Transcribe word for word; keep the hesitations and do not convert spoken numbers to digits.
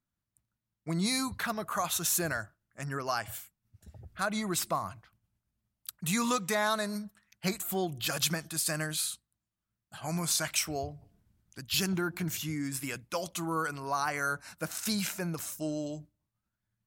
When you come across a sinner in your life, how do you respond? Do you look down in hateful judgment to sinners, the homosexual, the gender confused, the adulterer and liar, the thief and the fool?